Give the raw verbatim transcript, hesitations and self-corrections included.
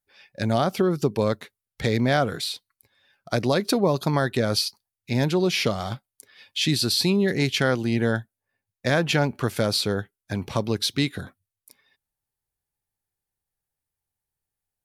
and author of the book, Pay Matters. I'd like to welcome our guest, Angela Shaw. She's a senior H R leader, adjunct professor, and public speaker.